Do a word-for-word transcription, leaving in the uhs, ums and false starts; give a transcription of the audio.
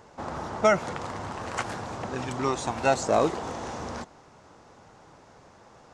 Perfect. Let me blow some dust out.